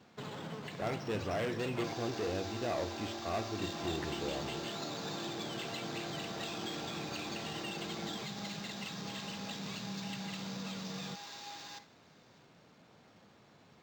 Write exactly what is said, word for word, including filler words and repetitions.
Dank der Seilwinde konnte er wieder auf die Straße geflogen werden.